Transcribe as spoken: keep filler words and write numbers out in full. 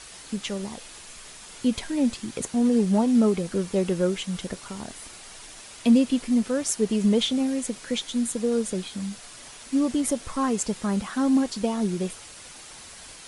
future life. Eternity is only one motive of their devotion to the cause. And if you converse with these missionaries of Christian civilization, you will be surprised to find how much value they